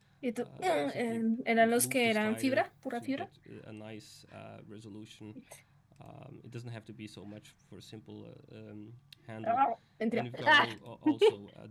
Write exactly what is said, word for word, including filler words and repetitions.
¿Y tú? Uh, basically Eh, ¿Eran los move que the eran slider fibra, pura to fibra? get a nice uh, resolution. Um, it doesn't have to be so much for a simple uh, um, handle. Mentira. And we've got al- also uh,